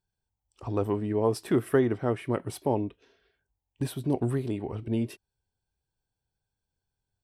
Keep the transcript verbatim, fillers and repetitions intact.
I'll level with you, I was too afraid of how she might respond. This was not really what I'd been eating.